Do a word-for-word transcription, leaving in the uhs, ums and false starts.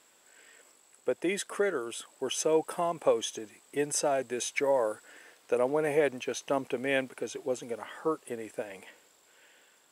But these critters were so composted inside this jar that I went ahead and just dumped them in because it wasn't going to hurt anything.